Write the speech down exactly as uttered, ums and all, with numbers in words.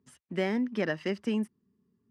Then get a fifteen